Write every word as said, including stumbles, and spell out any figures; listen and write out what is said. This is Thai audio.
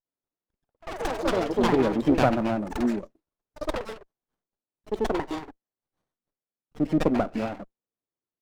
พูดถึงวิธีการทำงานของพี่อ่ะที่เป็นแบบนี้ที่ที่เป็นแบบนี้ครับ